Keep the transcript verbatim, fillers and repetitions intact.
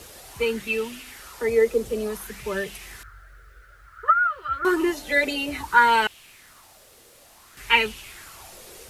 Thank you for your continuous support Woo! along this journey. Uh, I've